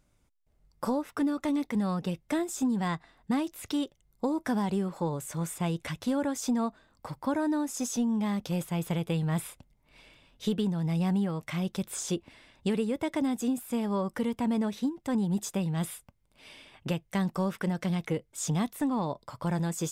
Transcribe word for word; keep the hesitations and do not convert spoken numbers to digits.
幸福の科学の月刊誌には毎月大川隆法総裁書き下ろしの心の指針が掲載されています。日々の悩みを解決し、より豊かな人生を送るためのヒントに満ちています。月刊幸福の科学しがつ号心の指